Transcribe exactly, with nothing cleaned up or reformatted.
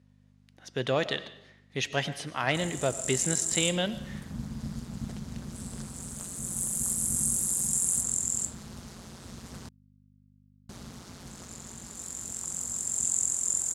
Das bedeutet, wir sprechen zum einen über Business-Themen,